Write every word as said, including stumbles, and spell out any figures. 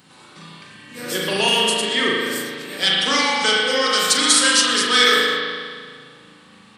It belongs to you. And prove that more than two centuries later,